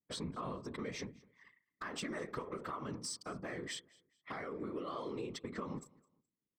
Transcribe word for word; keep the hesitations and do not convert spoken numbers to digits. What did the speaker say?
of the Commission, and she made a couple of comments about how we will all need to become